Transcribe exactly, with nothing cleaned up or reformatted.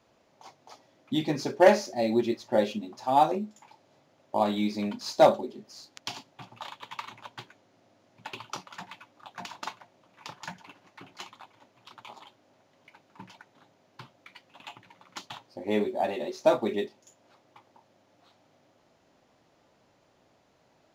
You can suppress a widget's creation entirely by using stub widgets. So here we've added a stub widget.